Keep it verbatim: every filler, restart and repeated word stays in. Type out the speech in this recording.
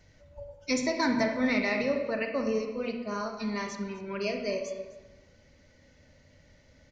Este cantar funerario fue recogido y publicado en las "Memorias" de este.